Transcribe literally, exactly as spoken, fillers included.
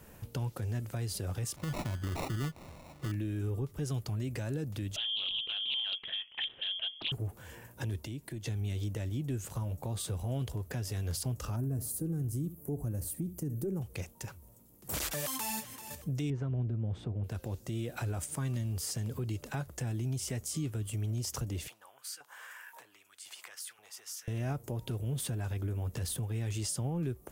tant qu'un advisor responsable selon le représentant légal de À noter que Jamia Yidali devra encore se rendre aux casernes centrales ce lundi pour la suite de l'enquête. Des amendements seront apportés à la Finance and Audit Act à l'initiative du ministre des Finances. Les modifications nécessaires porteront sur la réglementation réagissant le